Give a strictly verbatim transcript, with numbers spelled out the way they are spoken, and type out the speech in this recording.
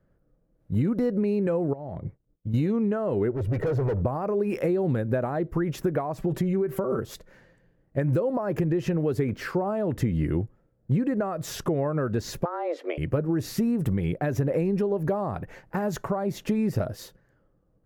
You did me no wrong. You know it was because of a bodily ailment that I preached the gospel to you at first. And though my condition was a trial to you, you did not scorn or despise me, but received me as an angel of God, as Christ Jesus.